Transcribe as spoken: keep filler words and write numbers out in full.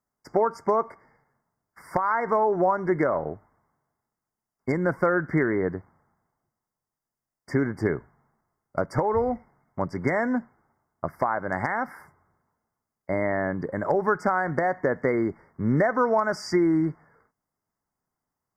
Sportsbook, five oh one to go in the third period, two to two. A total, once again, of five and a half, and an overtime bet that they never want to see